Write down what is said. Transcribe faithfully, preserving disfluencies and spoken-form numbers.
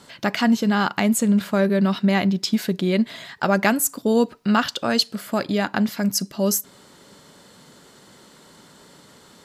Da kann ich in einer einzelnen Folge noch mehr in die Tiefe gehen. Aber ganz grob, macht euch, bevor ihr anfangt zu posten,